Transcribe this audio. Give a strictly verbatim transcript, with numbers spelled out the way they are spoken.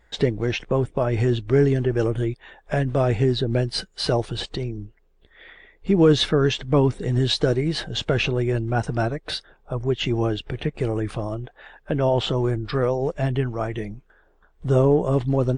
distinguished both by his brilliant ability and by his immense self esteem. He was first both in his studies, especially in mathematics, of which he was particularly fond, and also in drill and in riding. Though of more than